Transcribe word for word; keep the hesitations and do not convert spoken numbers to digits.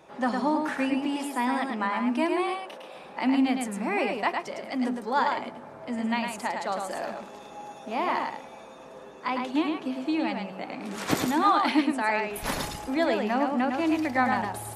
The whole creepy silent mime gimmick? I mean, it's very effective, and the blood is a nice touch also. Yeah. I can't give you anything. No, I'm sorry. Really, no, no candy for grown-ups.